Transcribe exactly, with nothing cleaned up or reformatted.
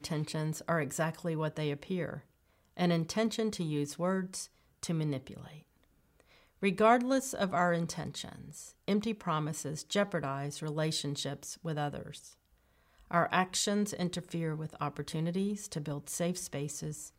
intentions are exactly what they appear, an intention to use words to manipulate. Regardless of our intentions, empty promises jeopardize relationships with others. Our actions interfere with opportunities to build safe spaces